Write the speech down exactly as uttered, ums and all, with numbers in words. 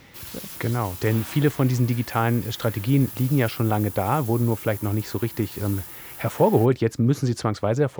Genau, denn viele von diesen digitalen Strategien liegen ja schon lange da, wurden nur vielleicht noch nicht so richtig ähm, hervorgeholt. Jetzt müssen sie zwangsweise hervorgeholt